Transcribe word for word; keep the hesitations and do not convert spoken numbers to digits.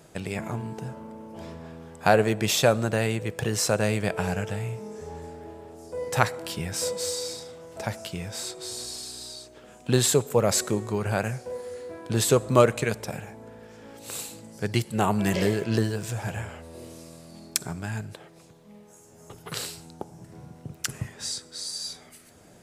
Helige Ande. Herre, vi bekänner dig, vi prisar dig, vi ärar dig. Tack Jesus. Tack Jesus. Lys upp våra skuggor, Herre. Lys upp mörkret, Herre. För ditt namn är liv, Herre. Amen.